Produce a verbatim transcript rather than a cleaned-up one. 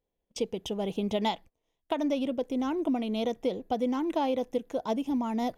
சிகிச்சை பெற்று வருகின்றனர். கடந்த இருபத்தி நான்கு மணி நேரத்தில் பதினான்காயிரத்திற்கு அதிகமான